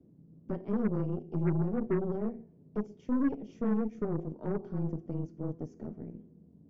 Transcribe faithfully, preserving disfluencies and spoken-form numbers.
But anyway, if you've never been there, it's truly a treasure trove of all kinds of things worth discovering.